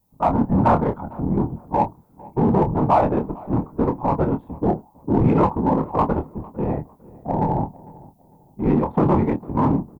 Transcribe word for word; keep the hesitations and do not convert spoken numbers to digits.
라는 생각을 가진 이후부터 좀 더 그냥 나에 대해서 그냥 그대로 받아들여지고 오히려 그거를 받아들였을 때 어, 이게 역설적이겠지만